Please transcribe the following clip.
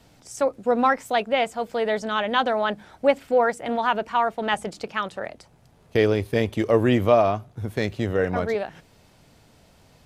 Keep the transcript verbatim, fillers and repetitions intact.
so remarks like this, hopefully there's not another one, with force, and we'll have a powerful message to counter it. Kayleigh, thank you. Arriva, thank you very much. Arriva.